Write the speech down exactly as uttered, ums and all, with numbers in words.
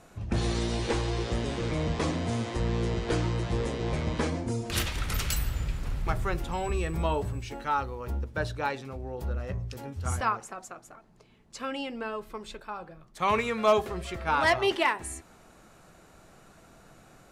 My friend Tony and Mo from Chicago, like the best guys in the world that I that do time. Stop, with. stop, stop, stop. Tony and Mo from Chicago. Tony and Mo from Chicago. Let me guess.